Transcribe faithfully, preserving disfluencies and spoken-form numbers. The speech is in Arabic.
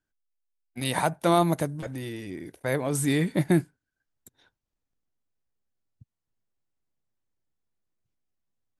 يعني حتى مهما كانت دي، فاهم قصدي ايه؟